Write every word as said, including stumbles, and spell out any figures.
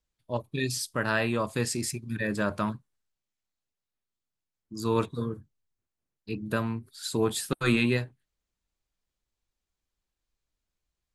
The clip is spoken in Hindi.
ऑफिस पढ़ाई ऑफिस इसी में रह जाता हूँ। जोर तो एकदम सोच तो यही है।